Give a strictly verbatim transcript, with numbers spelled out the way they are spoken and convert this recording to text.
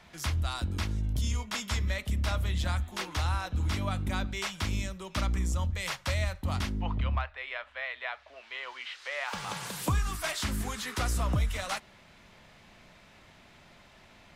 Resultado, que o Big Mac tava ejaculado e eu acabei indo pra prisão perpétua, porque eu matei a velha com meu esperma. Fui no fast food com a sua mãe que ela